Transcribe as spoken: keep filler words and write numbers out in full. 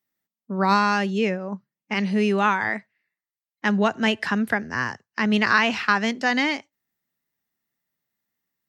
raw you and who you are and what might come from that. I mean, I haven't done it.